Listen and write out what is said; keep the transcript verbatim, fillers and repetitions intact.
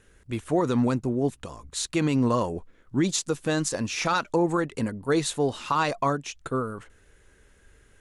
Before them went the wolf dog, skimming low, reached the fence and shot over it in a graceful, high-arched curve.